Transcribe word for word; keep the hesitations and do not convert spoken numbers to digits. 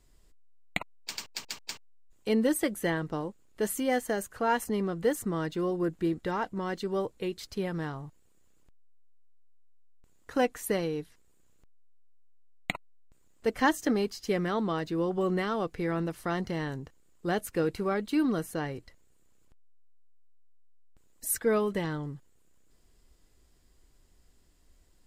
In this example, the C S S class name of this module would be .module.html. Click Save. The custom H T M L module will now appear on the front end. Let's go to our Joomla site. Scroll down.